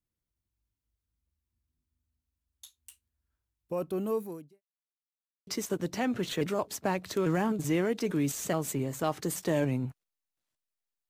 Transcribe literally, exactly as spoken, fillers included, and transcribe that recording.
Porto Novo notice that the temperature drops back to around zero degrees Celsius after stirring.